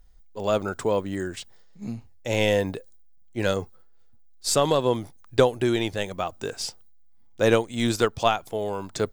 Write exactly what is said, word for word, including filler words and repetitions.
eleven or twelve years. Mm. And, you know, some of them don't do anything about this. They don't use their platform to